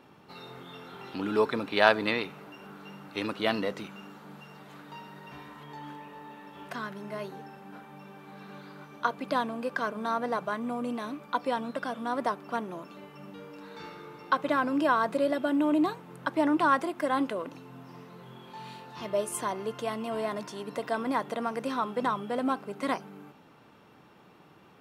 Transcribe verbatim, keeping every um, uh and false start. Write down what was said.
මුළු ලෝකෙම කියාවි නෙවෙයි. එහෙම කියන්නේ නැති. කාවින්ගයි අපිට අනුන්ගේ කරුණාව ලබන්න ඕනි නම් අපි අනුන්ට කරුණාව දක්වන්න ඕනි. අපිට අනුන්ගේ ආදරය ලබන්න ඕනි නම් අපි අනුන්ට ආදරය කරන්න ඕනි. හැබැයි සල්ලි කියන්නේ ඔය යන ජීවිත ගමනේ අතරමඟදී හම්බෙන අම්බලමක් විතරයි.